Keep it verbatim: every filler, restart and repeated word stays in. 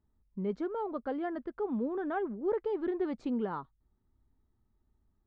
நிஜமா உங்க கல்யாணத்துக்கு மூணு நாள் ஊருக்கே விருந்து வச்சீங்களா?